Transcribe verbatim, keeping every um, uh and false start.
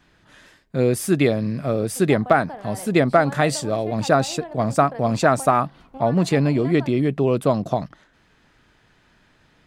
呃四点呃四点半，好四点半开始哦，往下往上往下杀，好，目前呢有越跌越多的状况。